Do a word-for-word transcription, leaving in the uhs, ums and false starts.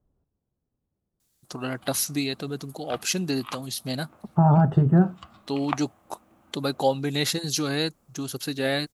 थोड़ा टफ भी है, तो मैं तुमको ऑप्शन दे देता हूँ इसमें ना। हाँ हाँ ठीक है। तो जो तो भाई कॉम्बिनेशन जो है, जो सबसे ज्यादा